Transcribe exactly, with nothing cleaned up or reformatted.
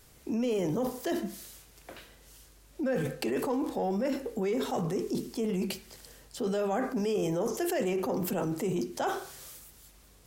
Menåtte. Mørkere kom på meg, og jeg hadde ikke lykt, så det ble menåtte før jeg kom fram til hytta.